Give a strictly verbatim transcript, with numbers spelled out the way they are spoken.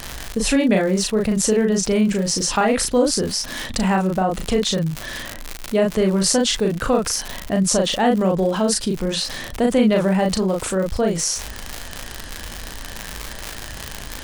The Three Marys were considered as dangerous as high explosives to have about the kitchen, yet they were such good cooks and such admirable housekeepers that they never had to look for a place.